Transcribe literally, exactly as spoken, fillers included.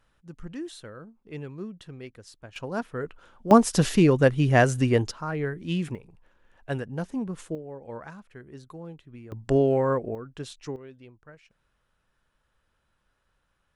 The producer, in a mood to make a special effort, wants to feel that he has the entire evening, and that nothing before or after is going to be a bore or destroy the impression.